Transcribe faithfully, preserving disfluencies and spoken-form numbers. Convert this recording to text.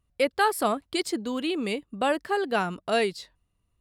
एतयसँ किछु दूरीमे बडखल गाम अछि।